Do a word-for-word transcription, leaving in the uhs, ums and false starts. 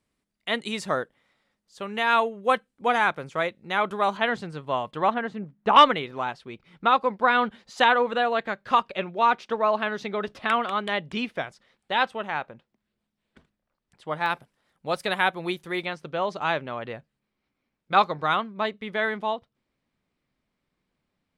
And he's hurt. So now what what happens, right? Now Darrell Henderson's involved. Darrell Henderson dominated last week. Malcolm Brown sat over there like a cuck and watched Darrell Henderson go to town on that defense. That's what happened. That's what happened. What's going to happen week three against the Bills? I have no idea. Malcolm Brown might be very involved.